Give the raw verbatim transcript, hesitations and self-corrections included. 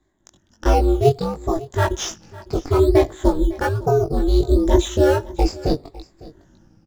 I'm waiting for Taj to come back from Kampong Ubi Industrial Estate.